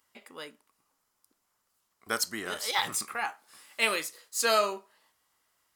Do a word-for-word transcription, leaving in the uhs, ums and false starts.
like that's B S. Yeah, it's crap. Anyways, so